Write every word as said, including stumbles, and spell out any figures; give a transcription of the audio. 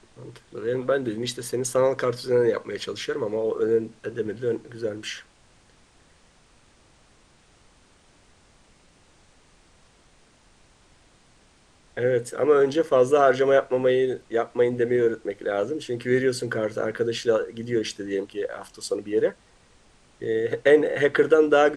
Mantıklı. Ben, ben dedim işte senin sanal kart üzerinden yapmaya çalışıyorum ama o önem edemedi. Ön- Güzelmiş. Evet ama önce fazla harcama yapmamayı yapmayın demeyi öğretmek lazım. Çünkü veriyorsun kartı arkadaşıyla gidiyor işte diyelim ki hafta sonu bir yere. Ee, en hacker'dan daha